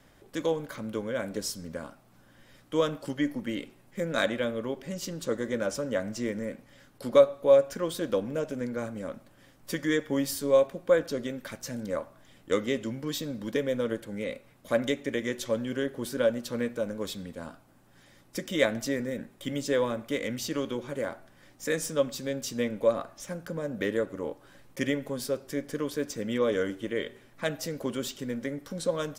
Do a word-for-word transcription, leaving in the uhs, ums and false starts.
뜨거운 감동을 안겼습니다. 또한 구비구비, 흥아리랑으로 팬심 저격에 나선 양지은은 국악과 트롯을 넘나드는가 하면 특유의 보이스와 폭발적인 가창력, 여기에 눈부신 무대 매너를 통해 관객들에게 전율을 고스란히 전했다는 것입니다. 특히 양지은은 김희재와 함께 엠시로도 활약, 센스 넘치는 진행과 상큼한 매력으로 드림 콘서트 트롯의 재미와 열기를 한층 고조시키는 등 풍성한